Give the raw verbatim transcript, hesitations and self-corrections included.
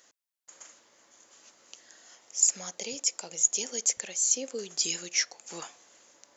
смотреть как сделать красивую девочку в